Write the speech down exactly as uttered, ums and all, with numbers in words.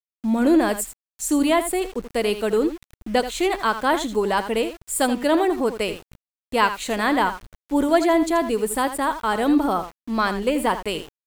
म्हणूनच सूर्याचे उत्तरेकडून दक्षिण आकाशगोलाकडे संक्रमण होते, त्या क्षणाला पूर्वजांच्या दिवसाचा आरंभ मानले जाते.